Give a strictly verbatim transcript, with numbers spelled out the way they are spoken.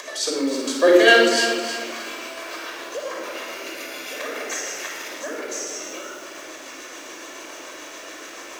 Some spray cans.